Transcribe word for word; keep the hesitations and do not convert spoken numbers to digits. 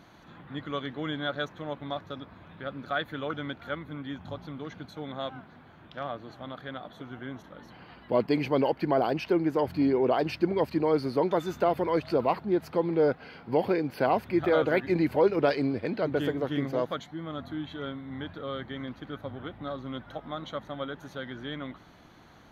Nicola Rigoni nachher das Tor noch gemacht hat. Wir hatten drei, vier Leute mit Krämpfen, die trotzdem durchgezogen haben. Ja, also es war nachher eine absolute Willensleistung. War, denke ich mal, eine optimale Einstellung jetzt auf die, oder Einstimmung auf die neue Saison. Was ist da von euch zu erwarten? Jetzt kommende Woche in Zerf, geht ja, der direkt also in die Vollen oder in Hentern, besser gegen, gesagt, gegen Zerf? Gegen spielen wir natürlich äh, mit äh, gegen den Titelfavoriten. Also eine Top-Mannschaft haben wir letztes Jahr gesehen. Und